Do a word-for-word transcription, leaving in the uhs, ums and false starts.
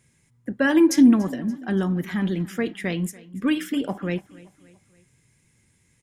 The Burlington Northern, along with handling freight trains, briefly operated.